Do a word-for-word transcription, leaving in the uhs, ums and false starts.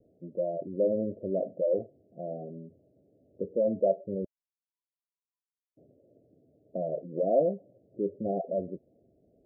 and uh, learning to let go. Um, the film definitely uh, well, just not as